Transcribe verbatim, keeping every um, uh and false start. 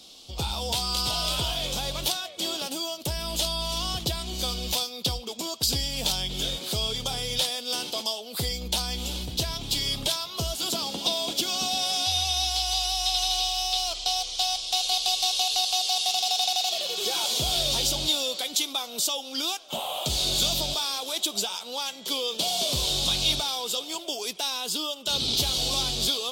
Bão hòa thầy bắn phát như làn hương theo gió, chẳng cần phần trong đụng bước di hành, khơi bay lên lan tỏa mộng khinh thành, chẳng chìm đắm ở giữa dòng ô chưa. Hãy sống như cánh chim bằng sông lướt, giữa phong ba quế trực dạ ngoan cường, mạnh y bào giống những bụi tà dương, tâm trạng loạn giữa